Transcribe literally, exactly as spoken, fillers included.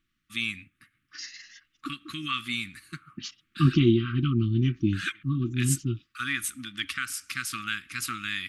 Veen. Kuwa Veen. Okay, yeah, I don't know any of these. What was the answer? I think it's the, the Cas- Cassoulet. Cassoulet.